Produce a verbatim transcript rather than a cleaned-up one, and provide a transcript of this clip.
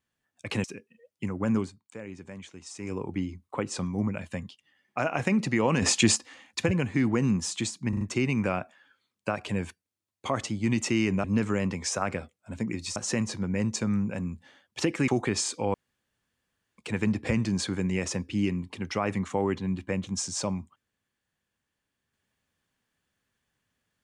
a kind of, you know, when those ferries eventually sail, it will be quite some moment, I think. I, I think, to be honest, just depending on who wins, just maintaining that that kind of party unity and that never-ending saga. And I think there's just that sense of momentum, and particularly focus on kind of independence within the S N P and kind of driving forward independence in some